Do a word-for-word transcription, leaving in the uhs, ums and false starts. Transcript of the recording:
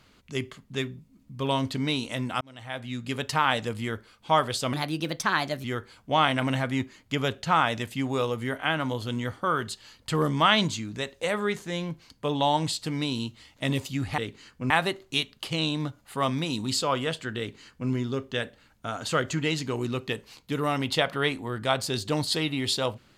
they they belong to me, and I'm going to have you give a tithe of your harvest. I'm going to have you give a tithe of your wine. I'm going to have you give a tithe, if you will, of your animals and your herds, to remind you that everything belongs to me, and if you have it, when you have it, it came from me. We saw yesterday when we looked at, uh, sorry, two days ago, we looked at Deuteronomy chapter eight, where God says, don't say to yourself,